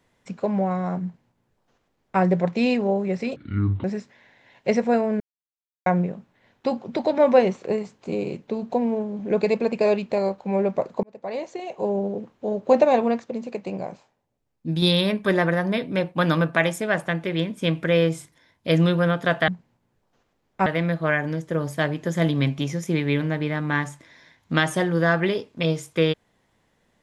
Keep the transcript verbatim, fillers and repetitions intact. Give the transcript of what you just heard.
así como a- al deportivo y así. Entonces, ese fue un cambio. ¿Tú, tú cómo ves? Este, ¿tú cómo lo que te he platicado ahorita, cómo, lo, pa- cómo te parece? O, o cuéntame alguna experiencia que tengas. Bien, pues la verdad me, me- bueno, me parece bastante bien. Siempre es, es muy bueno tratar Ah, de mejorar nuestros hábitos alimenticios y vivir una vida más, más saludable. Este,